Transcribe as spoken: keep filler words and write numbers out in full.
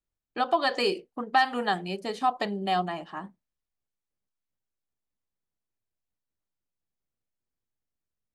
แล้วปกติคุณแป้งดูหนังนี้จะชอบเป็นแนวไหนคะ